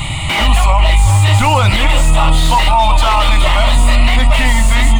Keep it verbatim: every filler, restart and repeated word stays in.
Do something. Do it, nigga. Fuck wrong with y'all niggas, man. Big King B.